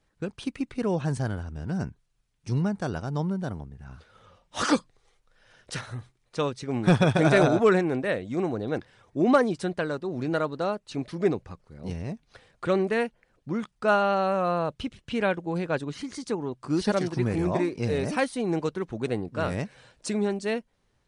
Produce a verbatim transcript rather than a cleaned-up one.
그걸 피피피로 환산을 하면은 육만 달러가 넘는다는 겁니다. 허걱! 자, 저 지금 굉장히 오버를 했는데 이유는 뭐냐면 오만 이천 달러도 우리나라보다 지금 두 배 높았고요. 예. 그런데 물가 피피피라고 해가지고 실질적으로 그 사람들이 국민들이 예. 살 수 있는 것들을 보게 되니까 예. 지금 현재